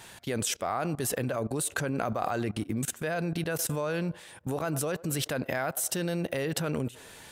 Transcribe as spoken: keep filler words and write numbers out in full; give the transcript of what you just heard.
Jens Spahn, bis Ende August können aber alle geimpft werden, die das wollen. Woran sollten sich dann Ärztinnen, Eltern und